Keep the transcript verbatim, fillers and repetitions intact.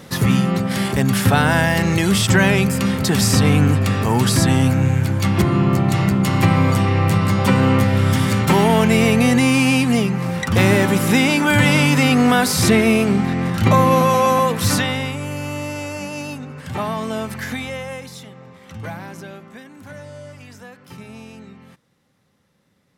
feet and find new strength to sing, oh sing. Morning and evening, everything breathing must sing, oh sing. All of creation, rise up and praise the King.